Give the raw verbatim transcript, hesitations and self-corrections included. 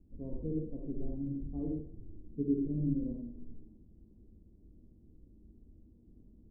process occupying five to different neurons.